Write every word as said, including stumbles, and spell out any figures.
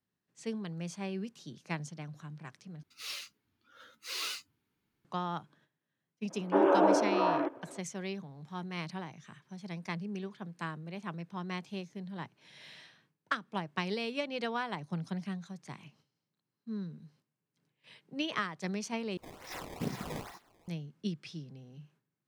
ซึ่งมันไม่ใช่วิถีการแสดงความรักที่มันก็จริงๆลูกก็ไม่ใช่ accessory ของพ่อแม่เท่าไหร่ค่ะเพราะฉะนั้นการที่มีลูกทำตามไม่ได้ทำให้พ่อแม่เท่ขึ้นเท่าไหร่อ่ะปล่อยไปเลเยอร์นี้ได้ว่าหลายคนค่อนข้างเข้าใจอืมนี่อาจจะไม่ใช่เลยใน อี พี นี้